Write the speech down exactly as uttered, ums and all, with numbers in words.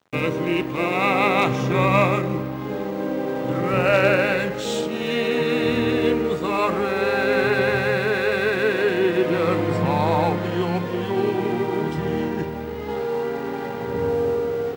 Earthly passion drenching the radiance of your beauty.